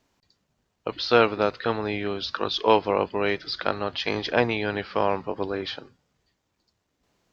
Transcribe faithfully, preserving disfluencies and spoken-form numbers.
Observe that commonly used crossover operators cannot change any uniform population.